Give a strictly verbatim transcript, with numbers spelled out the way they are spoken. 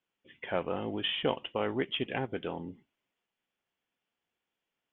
The cover was shot by Richard Avedon.